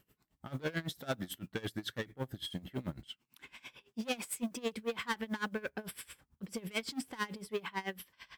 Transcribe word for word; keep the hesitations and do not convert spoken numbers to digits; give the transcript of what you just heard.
Are there any studies to test this hypothesis in humans? Yes, indeed. We have a number of observation studies. We have